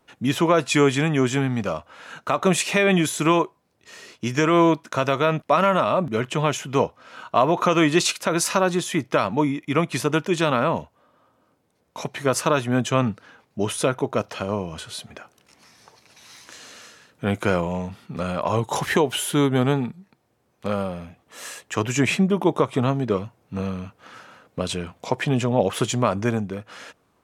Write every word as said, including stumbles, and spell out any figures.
미소가 지어지는 요즘입니다. 가끔씩 해외 뉴스로 이대로 가다간 바나나 멸종할 수도, 아보카도 이제 식탁에 사라질 수 있다, 뭐 이런 기사들 뜨잖아요. 커피가 사라지면 전 못 살 것 같아요 하셨습니다. 그러니까요. 네, 아유, 커피 없으면은 네, 저도 좀 힘들 것 같긴 합니다. 네, 맞아요. 커피는 정말 없어지면 안 되는데